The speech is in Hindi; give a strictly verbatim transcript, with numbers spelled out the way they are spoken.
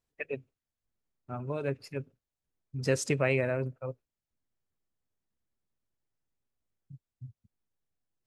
हाँ बहुत अच्छे जस्टिफाई करा उसको।